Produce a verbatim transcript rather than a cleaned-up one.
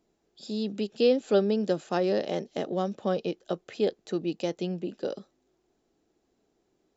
he began filming the fire and at one point it appeared to be getting bigger